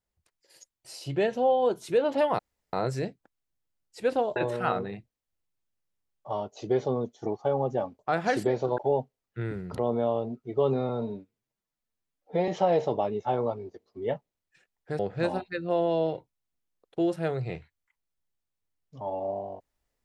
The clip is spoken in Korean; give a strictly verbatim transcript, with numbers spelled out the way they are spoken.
집에서 집에서 사용 안 하지? 집에서 잘 안 어, 해. 아, 집에서는 주로 사용하지 않고, 아, 할 수, 집에서 하고, 음. 그러면 이거는 회사에서 많이 사용하는 제품이야? 회- 어, 어, 회사에서도 사용해. 어,